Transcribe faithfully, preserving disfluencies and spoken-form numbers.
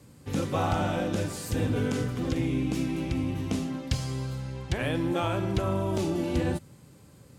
the violet sinner clean, and I know, yes,